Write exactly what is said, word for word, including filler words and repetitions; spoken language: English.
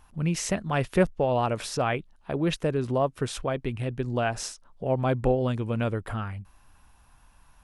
When he sent my fifth ball out of sight, I wished that his love for swiping had been less, or my bowling of another kind.